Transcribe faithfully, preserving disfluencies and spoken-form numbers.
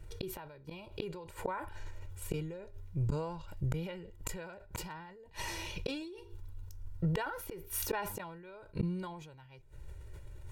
et ça va bien. Et d'autres fois, c'est le bordel total. Et dans cette situation-là, non, je n'arrête pas.